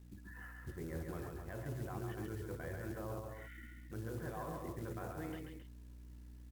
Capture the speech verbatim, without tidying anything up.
Deswegen erstmal herzlichen Dank, schön, dass ich dabei sein darf. Man hört heraus, ich bin der Patrick.